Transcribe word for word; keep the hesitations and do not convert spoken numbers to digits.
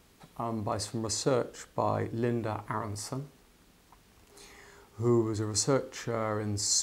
um, by some research by Linda Aronson, who was a researcher in